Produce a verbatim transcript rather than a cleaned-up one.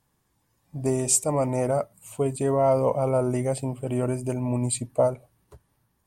De esta manera fue llevado a las ligas inferiores del Municipal.